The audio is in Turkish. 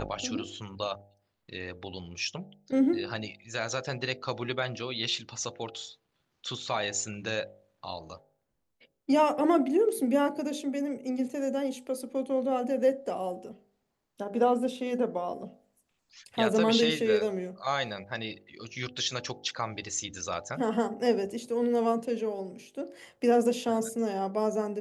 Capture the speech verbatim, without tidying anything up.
Hı hı. başvurusunda e, bulunmuştum. Hı E, hı. hani zaten direkt kabulü bence o yeşil pasaport tu sayesinde aldı. Ya ama biliyor musun, bir arkadaşım benim İngiltere'den iş pasaportu olduğu halde red de aldı. Ya biraz da şeye de bağlı. Her Ya tabii zaman da işe şey de yaramıyor. aynen hani yurt dışına çok çıkan birisiydi zaten. Aha, evet, işte onun avantajı olmuştu. Biraz da şansına ya, bazen de